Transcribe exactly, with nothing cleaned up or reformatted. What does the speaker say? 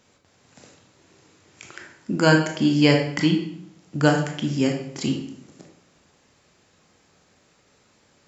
Гадкий я три, гадкий я три.